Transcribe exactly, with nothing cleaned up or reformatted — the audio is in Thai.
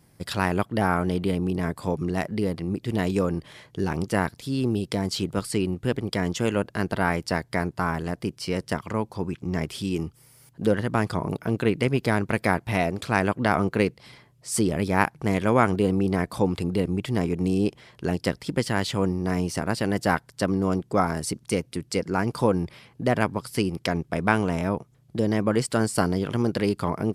คลายล็อกดาวน์ในเดือนมีนาคมและเดือนมิถุนายนหลังจากที่มีการฉีดวัคซีนเพื่อเป็นการช่วยลดอันตรายจากการตายและติดเชื้อจากโรคโควิด สิบเก้า โดยรัฐบาลของอังกฤษได้มีการประกาศแผนคลายล็อกดาวน์อังกฤษสี่ระยะในระหว่างเดือนมีนาคมถึงเดือนมิถุนายนนี้หลังจากที่ประชาชนในสหราชอาณาจักรจำนวนกว่า สิบเจ็ดจุดเจ็ด ล้านคนได้รับวัคซีนกันไปบ้างแล้วโดยนายบริส จอนสันนายกรัฐมนตรีของอัง